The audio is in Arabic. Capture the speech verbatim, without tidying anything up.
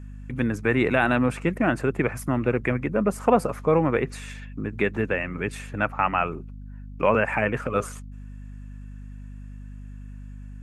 بالنسبه لي لا، انا مشكلتي مع انشيلوتي بحس ان هو مدرب جامد جدا، بس خلاص افكاره ما بقتش متجدده، يعني ما بقتش نافعه مع ال- الوضع الحالي خلاص.